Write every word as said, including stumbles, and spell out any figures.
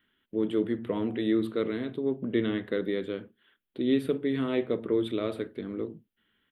वो जो भी प्रॉम्प्ट यूज़ कर रहे हैं तो वो डिनाई कर दिया जाए। तो ये सब भी हाँ, एक अप्रोच ला सकते हैं हम लोग।